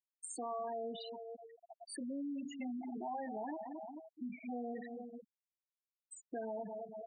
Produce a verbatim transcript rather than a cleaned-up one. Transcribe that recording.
side to turn it over and have the